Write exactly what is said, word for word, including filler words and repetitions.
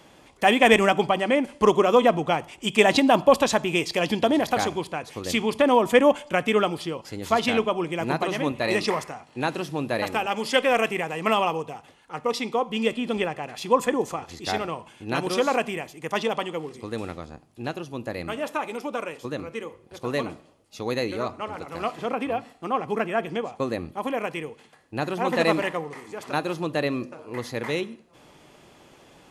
que havia d'haver un acompanyament, procurador i advocat, i que la gent d'Amposta sapigués que l'Ajuntament està al seu costat. Si vostè no vol fer-ho, retiro la moció. Faci el que vulgui, l'acompanyament, i deixi-ho estar. Nosaltres muntarem. La moció queda retirada, ja me la va la vota. El pròxim cop vingui aquí i doni la cara. Si vol fer-ho, ho fa, i si no, no. La moció la retires i que faci l'apanyo que vulgui. Escoltem una cosa. Nosaltres muntarem. No, ja està, que no es vota res. Retiro. Escoltem. Això ho he de dir jo. No, no, això es retira. No, no, la puc retirar, que és meva. Escoltem. Agafo i la retiro. Nosaltres muntarem el servei